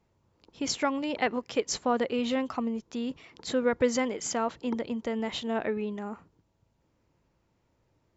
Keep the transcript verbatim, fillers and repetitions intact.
he strongly advocates for the Asian community to represent itself in the international arena